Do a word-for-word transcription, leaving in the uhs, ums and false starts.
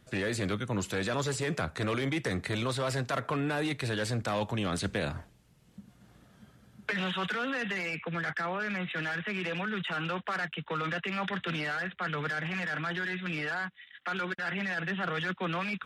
Sigue diciendo que con ustedes ya no se sienta, que no lo inviten, que él no se va a sentar con nadie que se haya sentado con Iván Cepeda. Pues nosotros, desde, como le acabo de mencionar, seguiremos luchando para que Colombia tenga oportunidades para lograr generar mayores unidades, para lograr generar desarrollo económico.